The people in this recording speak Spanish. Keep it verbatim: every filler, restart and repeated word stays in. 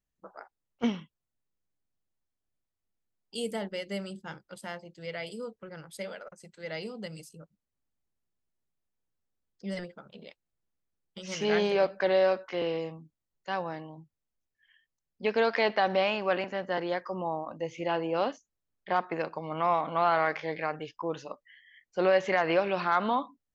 Y tal vez de mi familia, o sea, si tuviera hijos, porque no sé, ¿verdad? Si tuviera hijos, de mis hijos y de mi familia. En general, Sí, yo creo. creo que está bueno. Yo creo que también igual intentaría como decir adiós rápido, como no, no dar aquel gran discurso. Solo decir adiós, los amo